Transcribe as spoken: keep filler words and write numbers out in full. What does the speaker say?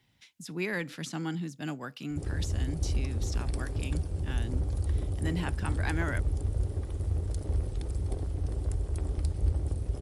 it's weird for someone who's been a working person to stop working and, and then have conver- I remember